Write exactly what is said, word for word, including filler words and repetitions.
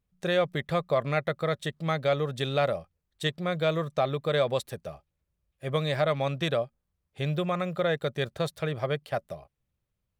ମୈତ୍ରେୟ ପୀଠ କର୍ଣ୍ଣାଟକର ଚିକ୍‌ମାଗାଲୁର ଜିଲ୍ଲାର ଚିକ୍‌ମାଗାଲୁର ତାଲୁକରେ ଅବସ୍ଥିତ, ଏବଂ ଏହାର ମନ୍ଦିର ହିନ୍ଦୁମାନଙ୍କର ଏକ ତୀର୍ଥସ୍ଥଳୀ ଭାବେ ଖ୍ୟାତ ।